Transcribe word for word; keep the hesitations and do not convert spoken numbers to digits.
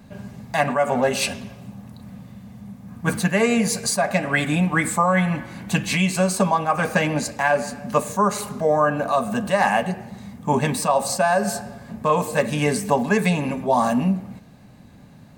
and revelation. With today's second reading referring to Jesus, among other things, as the firstborn of the dead, who himself says both that he is the living one